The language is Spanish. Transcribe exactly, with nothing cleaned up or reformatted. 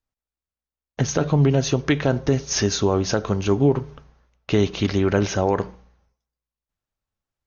Esta combinación picante se suaviza con yogur, que equilibra el sabor.